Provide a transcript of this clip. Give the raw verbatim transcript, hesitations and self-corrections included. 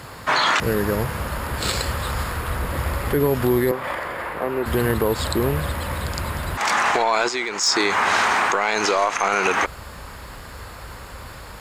There you go. Big old bluegill on the dinner bell spoon. Well, as you can see, Brian's off on an adventure.